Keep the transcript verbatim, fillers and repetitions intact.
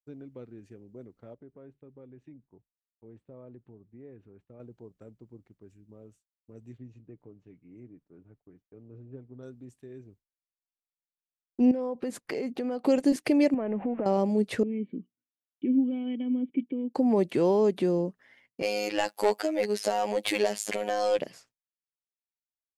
en el barrio decíamos, bueno, cada pepa de estas vale cinco o esta vale por diez o esta vale por tanto, porque pues es más, más difícil de conseguir y toda esa cuestión. No sé si alguna vez viste eso. No, pues que yo me acuerdo es que mi hermano jugaba mucho eso. Yo jugaba era más que todo como yo, yo. Eh, la coca me gustaba mucho y las tronadoras.